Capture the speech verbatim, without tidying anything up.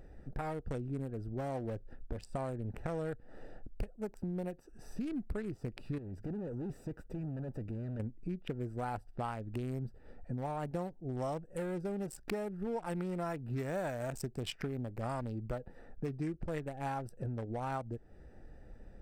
power play unit as well with Brassard and Keller. Pitlick's minutes seem pretty secure. He's getting at least sixteen minutes a game in each of his last five games. And while I don't love Arizona's schedule, I mean, I guess it's a streamagami, but they do play the Avs and the Wild.